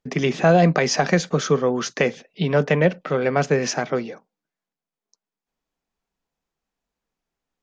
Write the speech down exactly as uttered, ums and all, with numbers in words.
Utilizada en paisajes por su robustez y no tener problemas de desarrollo.